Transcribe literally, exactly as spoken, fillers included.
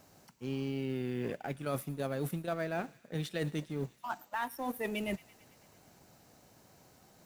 Et à qui leur fin de travail? Ou fin de travail là? Richelaine Tekio. La son féminine.